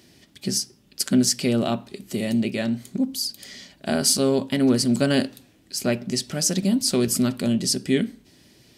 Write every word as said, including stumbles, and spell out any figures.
because it's gonna scale up at the end again. Whoops. Uh, so anyways, I'm gonna select this preset again, so it's not gonna disappear.